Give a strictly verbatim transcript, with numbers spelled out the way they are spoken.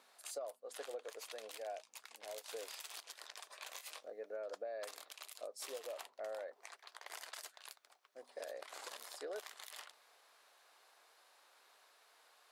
So, let's take a look at this thing's got and how this is. I'll get it out of the bag. Oh, it's sealed up. Alright. Okay. Seal it.